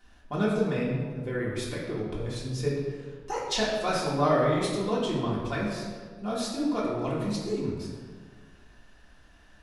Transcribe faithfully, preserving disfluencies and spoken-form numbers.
One of the men, a very respectable person, said, "That chap Vassalaro used to lodge in my place, and I've still got a lot of his things."